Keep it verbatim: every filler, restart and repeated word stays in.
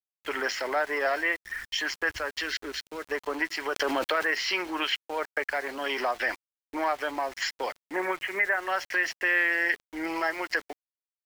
salariale și în speță acest spor de condiții vătămătoare, singurul spor pe care noi îl avem. Nu avem alt spor. Nemulțumirea noastră este mai multe